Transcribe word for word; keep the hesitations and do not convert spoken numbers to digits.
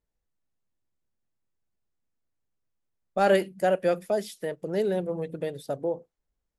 Para, cara, pior que faz tempo, nem lembro muito bem do sabor.